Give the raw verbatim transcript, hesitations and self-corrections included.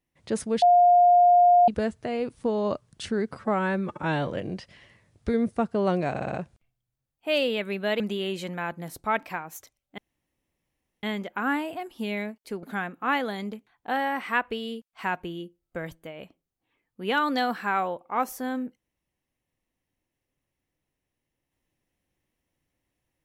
just wish happy birthday for True Crime Island. Boom fuckalunga. Hey everybody, I'm the Asian Madness Podcast. And I am here to Crime Island a happy, happy birthday. We all know how awesome